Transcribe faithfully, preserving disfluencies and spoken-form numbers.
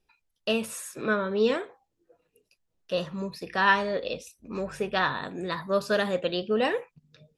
es Mamma Mía, que es musical, es música las dos horas de película.